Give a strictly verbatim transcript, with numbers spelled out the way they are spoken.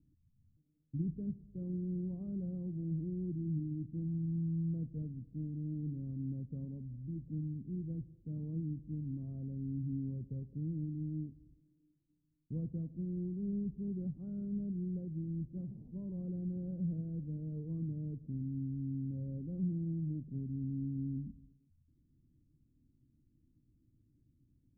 لتستووا على ظهوره ثم تذكروا نعمة ربكم إذا استويتم عليه وتقولوا وتقولوا سبحان الذي سخر لنا هذا وما كنا له مقرنين